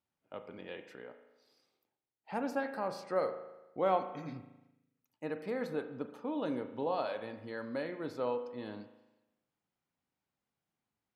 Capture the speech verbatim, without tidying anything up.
up in the atria. How does that cause stroke? Well, it appears that the pooling of blood in here may result in